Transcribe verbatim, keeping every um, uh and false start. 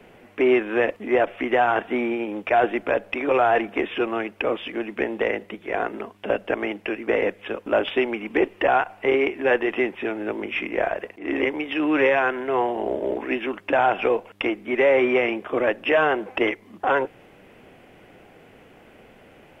per gli affidati in casi particolari che sono i tossicodipendenti che hanno trattamento diverso, la semilibertà e la detenzione domiciliare. Le misure hanno un risultato che direi è incoraggiante, anche